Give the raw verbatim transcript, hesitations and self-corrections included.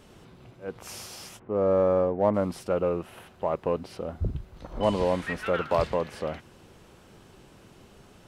It's the one instead of bipod, so one of the ones instead of bipod, so